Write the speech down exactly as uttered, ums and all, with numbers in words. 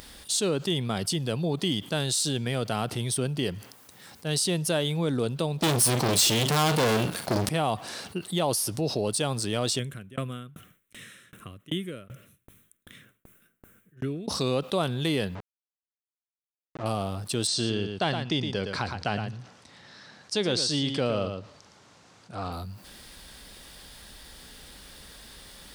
设定买进的目的，但是没有达停损点。但现在因为轮动电子股，其他的股票要死不活，这样子要先砍掉吗？好，第一个，如何锻炼？呃，就是淡定的砍单，这个是一个啊。呃